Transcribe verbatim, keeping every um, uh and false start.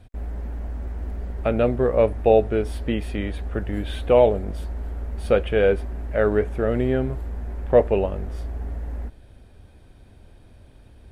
A number of bulbous species produce stolons, such as Erythronium propyllans.